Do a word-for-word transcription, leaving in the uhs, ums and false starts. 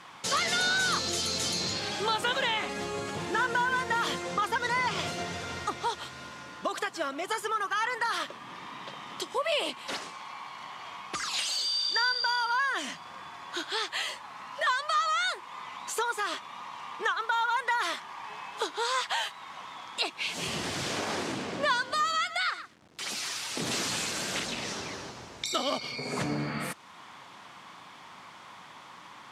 政宗ナンバーワンだ政宗。あ、僕たちは目指すものがあるんだ。トビーナンバーワン。ナンバーワン。そうさ、ナンバーワンだ。ナンバーワンだ。あっ。